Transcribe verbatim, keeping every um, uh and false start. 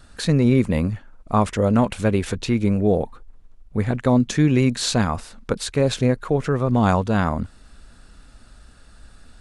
In the evening, after a not very fatiguing walk, we had gone two leagues south, but scarcely a quarter of a mile down.